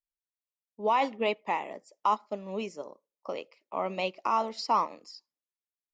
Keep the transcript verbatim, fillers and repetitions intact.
Wild grey parrots often whistle, click, or make other sounds.